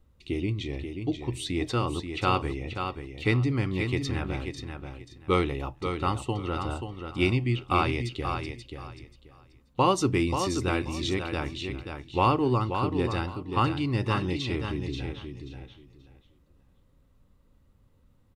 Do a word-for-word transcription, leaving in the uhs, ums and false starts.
Gelince, gelince bu kutsiyeti alıp Kabe'ye, Kabe'ye kendi memleketine verdi. Böyle yaptıktan sonra da yeni bir ayet geldi. Bazı beyinsizler diyecekler ki, var olan kıbleden hangi nedenle çevrildiler?